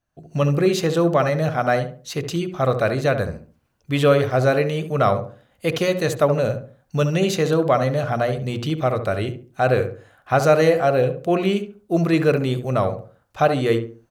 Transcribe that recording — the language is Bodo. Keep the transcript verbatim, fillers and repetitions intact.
मोनब्रै सेजौ बानायनो हानाय सेथि भारतआरि जादों। बिजय हाजारेनि उनाव एखे टेस्टआवनो मोननै सेजौ बानायनो हानाय नैथि भारतआरि आरो हाजारे आरो पली उमरिगरनि उनाव फारियै